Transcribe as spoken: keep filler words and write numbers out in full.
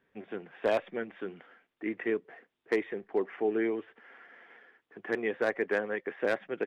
and assessments and detailed patient portfolios, continuous academic assessment